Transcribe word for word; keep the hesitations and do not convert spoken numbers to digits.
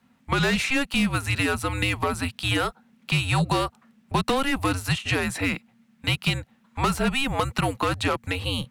Malaysia کے وزیر اعظم نے واضح کیا کہ یوگا بطور ورزش جائز ہے لیکن مذہبی منتروں کا جپ نہیں۔